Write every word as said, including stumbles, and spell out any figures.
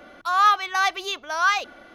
เออไปเลยไปหยิบเลย